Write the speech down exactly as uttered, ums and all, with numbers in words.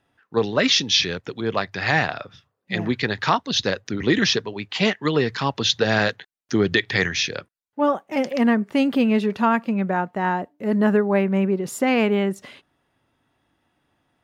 relationship that we would like to have. And yeah. we can accomplish that through leadership, but we can't really accomplish that through a dictatorship. Well, and, and I'm thinking as you're talking about that, another way maybe to say it is,